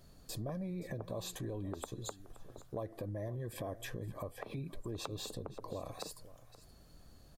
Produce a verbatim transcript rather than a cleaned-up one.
Many industrial uses, like the manufacturing of heat-resistant glass.